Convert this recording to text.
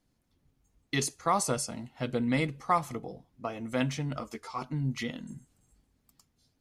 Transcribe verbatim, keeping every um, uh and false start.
Its processing had been made profitable by invention of the cotton gin.